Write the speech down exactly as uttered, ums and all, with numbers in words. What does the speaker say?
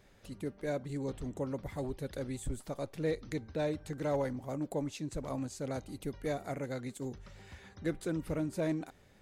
ኢትዮጵያ በህይወቱን ኮሎ በሐውተ ጠቢሱ ተቀትለ ግዳይ ትግራዋይ መኻኑ ኮሚሽን ሰብአዊ መሰላት ኢትዮጵያ አረጋግጹ ግብጽን ፈረንሳይን